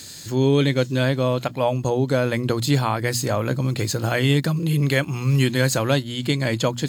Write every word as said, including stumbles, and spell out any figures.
府呢個喺個特朗普嘅領導之下嘅時候咧，咁其實喺今年嘅五月嘅時候咧，已經係作出